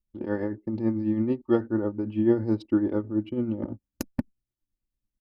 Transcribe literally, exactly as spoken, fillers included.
This area contains a unique record of the geohistory of Virginia.